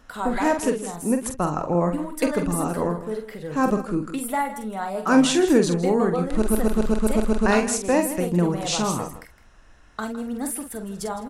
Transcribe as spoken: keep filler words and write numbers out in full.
Perhaps it's Mitzvah or Ichabod or Habakkuk. I'm sure there's a word you put, put, put, put, put, put, put. I expect they'd know at the shop.